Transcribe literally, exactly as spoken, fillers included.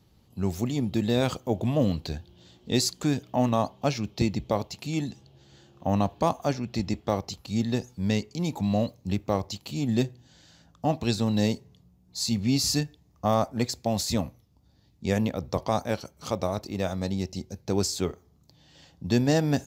Le volume de l'air augmente. Est-ce qu'on a ajouté des particules? On n'a pas ajouté des particules, mais uniquement les particules emprisonnées subissent à l'expansion. يعني الدقائق خضعت إلى عملية التوسع. De même,